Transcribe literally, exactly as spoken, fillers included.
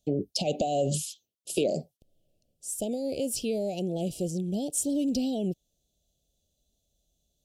type of fear. Summer is here and life is not slowing down.